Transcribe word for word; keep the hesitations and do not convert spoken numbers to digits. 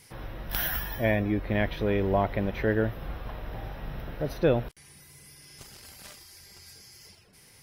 and you can actually lock in the trigger, but still.